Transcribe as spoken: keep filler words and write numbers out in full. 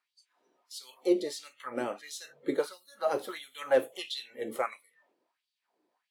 So it is not pronounced. He said, because of that, no, actually you don't have it in, in front of it.